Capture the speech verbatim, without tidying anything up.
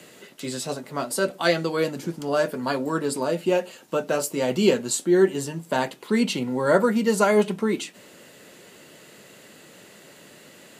Jesus hasn't come out and said, I am the way and the truth and the life, and my word is life yet, but that's the idea. The Spirit is in fact preaching wherever he desires to preach.